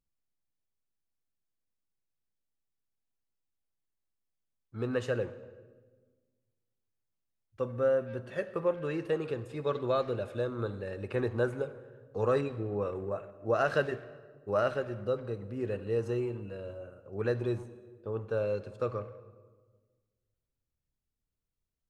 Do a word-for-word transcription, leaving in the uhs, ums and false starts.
منة شلبي. طب بتحب برضو ايه تاني؟ كان في برضو بعض الافلام اللي كانت نازله قريب و... و... واخدت واخدت ضجه كبيره، اللي هي زي ال- ولاد رزق، لو انت تفتكر.